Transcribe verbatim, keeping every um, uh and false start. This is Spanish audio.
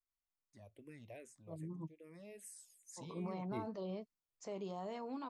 Ya tú me dirás, ¿lo hacemos Bueno, de una vez? Sí o bueno, qué. Andrés, sería de una